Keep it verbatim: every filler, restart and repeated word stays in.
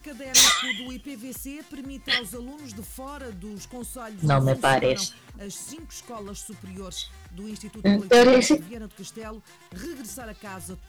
académico do I P V C permite aos alunos de fora dos concelhos não me parece as cinco escolas superiores do Instituto Politécnico de Viana do Castelo regressar a casa